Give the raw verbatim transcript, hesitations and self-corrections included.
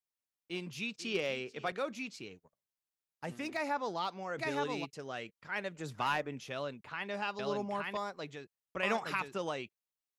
in G T A, if I go G T A world, I mm-hmm. think I have a lot more ability lot- to like kind of just vibe and chill and kind of have a little more fun. Like just, but I don't like have just, to like